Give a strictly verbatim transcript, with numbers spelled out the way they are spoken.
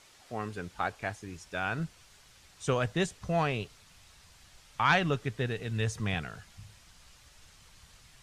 forms and podcasts that he's done. So at this point, I look at it in this manner.